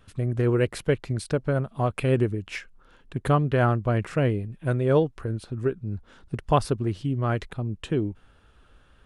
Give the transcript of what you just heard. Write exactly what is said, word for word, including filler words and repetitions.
They were expecting Stepan Arkadyevitch to come down by train, and the old prince had written that possibly he might come too.